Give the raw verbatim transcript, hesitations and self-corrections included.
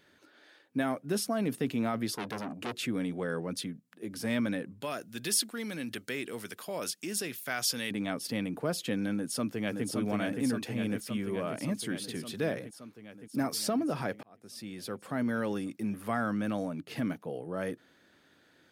Now, this line of thinking obviously doesn't get you anywhere once you examine it, but the disagreement and debate over the cause is a fascinating, outstanding question, and it's something I think we want to entertain a few uh, answers to today. Now, some of the hypotheses are primarily environmental and chemical, right?